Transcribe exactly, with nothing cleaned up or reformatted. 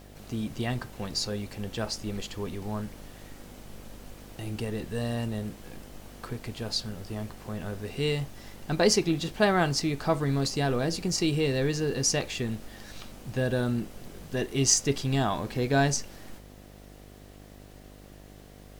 the, the anchor point, so you can adjust the image to what you want and get it there, and then a quick adjustment of the anchor point over here, and basically just play around until you're covering most of the alloy. As you can see here, there is a, a section that um that is sticking out, okay guys?